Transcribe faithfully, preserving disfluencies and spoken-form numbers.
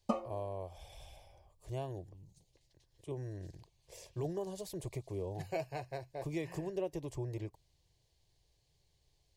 어, 그냥 좀 롱런 하셨으면 좋겠고요. 그게 그분들한테도 좋은 일일